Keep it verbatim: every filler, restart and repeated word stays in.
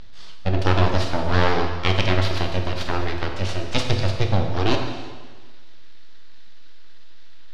And we talk about this for a while, academics is like a big family competition, just because people want it.